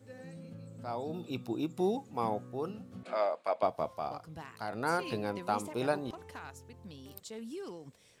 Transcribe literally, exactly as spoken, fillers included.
kaum ibu-ibu maupun uh, bapak-bapak. Karena dengan tampilan